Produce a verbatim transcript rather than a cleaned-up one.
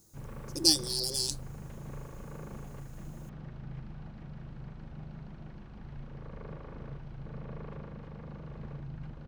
จะแต่งงานแล้วนะ